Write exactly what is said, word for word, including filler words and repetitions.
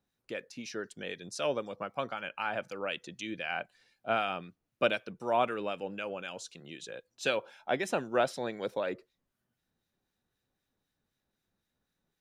get t-shirts made and sell them with my punk on it, I have the right to do that. Um, but at the broader level, no one else can use it. So I guess I'm wrestling with like,